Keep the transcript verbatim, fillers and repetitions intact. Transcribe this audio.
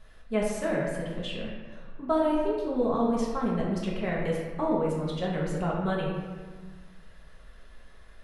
Yes, sir, said Fisher. But I think you will always find that Mister Carrick is always most generous about money.